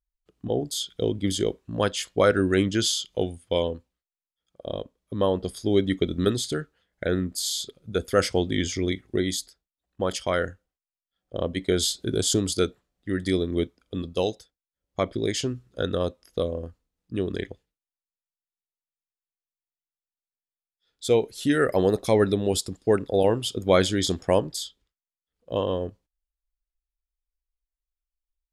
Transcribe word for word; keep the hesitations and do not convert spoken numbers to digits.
modes. It gives you much wider ranges of uh, uh, amount of fluid you could administer, and the threshold is usually raised much higher uh, because it assumes that you're dealing with an adult population and not uh, neonatal. So here I want to cover the most important alarms, advisories, and prompts. Uh,